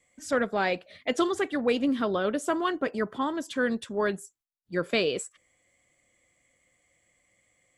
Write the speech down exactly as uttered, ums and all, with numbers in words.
sort of like, it's almost like you're waving hello to someone, but your palm is turned towards your face.